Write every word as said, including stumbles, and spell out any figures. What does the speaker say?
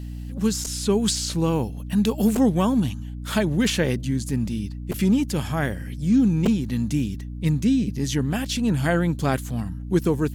It was so slow and overwhelming. I wish I had used Indeed. If you need to hire, you need Indeed. Indeed is your matching and hiring platform with over